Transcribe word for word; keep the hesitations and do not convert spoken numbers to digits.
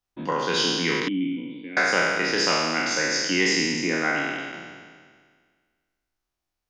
prozesu bioki, azar ez ezagunak zaizkie zientzialari.